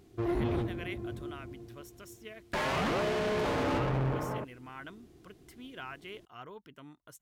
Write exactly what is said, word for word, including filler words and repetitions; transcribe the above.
देहलीनगरे अधुना विध्वस्तस्य निर्माणं पृथ्वीराजे आरोपितम् अस्ति।